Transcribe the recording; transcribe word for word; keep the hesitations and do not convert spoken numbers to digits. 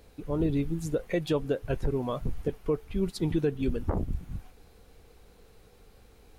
It only reveals the edge of the atheroma that protrudes into the lumen.